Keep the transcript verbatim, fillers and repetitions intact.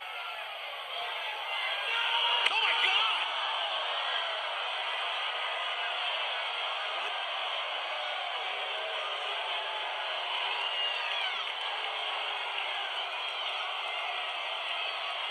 Oh my God! What?